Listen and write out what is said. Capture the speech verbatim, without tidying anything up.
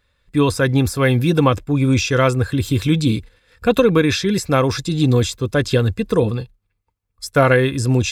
Пес одним своим видом отпугивающий разных лихих людей, которые бы решились нарушить одиночество Татьяны Петровны. Старая измученная